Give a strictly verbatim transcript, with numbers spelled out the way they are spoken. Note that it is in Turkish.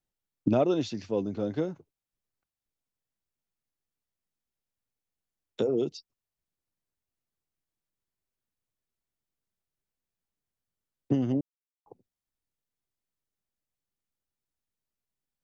Nereden iş teklifi aldın kanka? Evet. Hı hı.